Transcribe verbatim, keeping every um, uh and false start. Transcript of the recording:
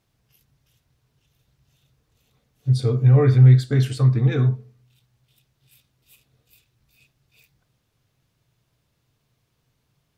And so in order to make space for something new,